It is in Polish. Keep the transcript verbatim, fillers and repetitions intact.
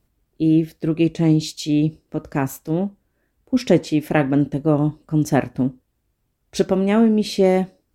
I w drugiej części podcastu puszczę Ci fragment tego koncertu. Przypomniały mi się